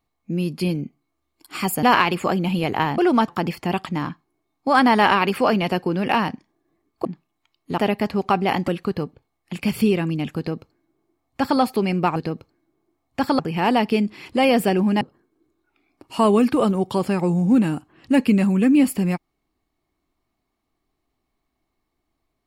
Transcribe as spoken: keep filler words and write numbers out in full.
ميدين. حسن، لا أعرف أين هي الآن. كل ما قد افترقنا، وأنا لا أعرف أين تكون الآن. لا تركته قبل أن الكتب، الكثير من الكتب. تخلصت من بعض الكتب تخلصتها، لكن لا يزال هنا. حاولت أن أقاطعه هنا لكنه لم يستمع.